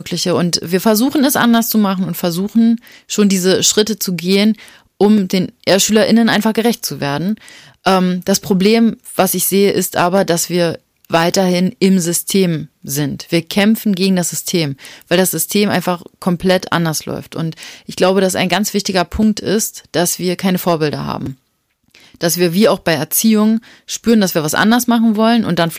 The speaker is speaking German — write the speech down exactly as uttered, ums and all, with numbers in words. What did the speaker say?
Und wir versuchen es anders zu machen und versuchen schon diese Schritte zu gehen, um den SchülerInnen einfach gerecht zu werden. Ähm, das Problem, was ich sehe, ist aber, dass wir weiterhin im System sind. Wir kämpfen gegen das System, weil das System einfach komplett anders läuft. Und ich glaube, dass ein ganz wichtiger Punkt ist, dass wir keine Vorbilder haben. Dass wir wie auch bei Erziehung spüren, dass wir was anders machen wollen und dann